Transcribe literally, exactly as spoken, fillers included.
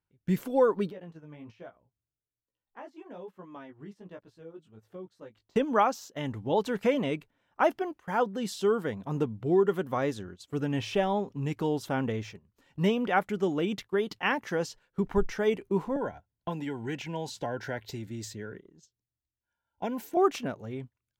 before we get into the main show. As you know from my recent episodes with folks like Tim Russ and Walter Koenig, I've been proudly serving on the board of advisors for the Nichelle Nichols Foundation, named after the late great actress who portrayed Uhura on the original Star Trek T V series. Unfortunately,